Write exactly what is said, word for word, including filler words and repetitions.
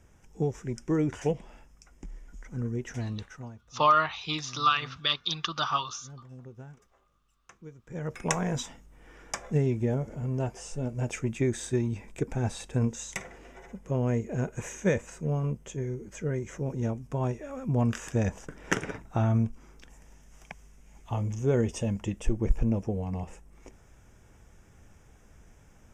awfully brutal. Trying to reach around the tripod. For his life back into the house. All of that with a pair of pliers. There you go, and that's uh, that's reduced the capacitance by uh, a fifth. One, two, three, four. Yeah, by uh, one fifth. Um, I'm very tempted to whip another one off.